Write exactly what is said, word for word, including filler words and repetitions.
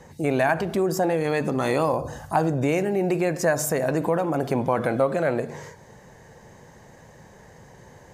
ఈ లాటిట్యూడ్స్ అనేవి ఏవైతే ఉన్నాయో అవి దేనిని ఇండికేట్ చేస్తాయి అది కూడా మనకి ఇంపార్టెంట్. ఓకేనండి.